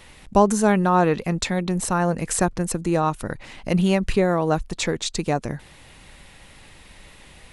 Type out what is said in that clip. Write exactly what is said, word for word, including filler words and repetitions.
Baldassare nodded and turned in silent acceptance of the offer, and he and Piero left the church together.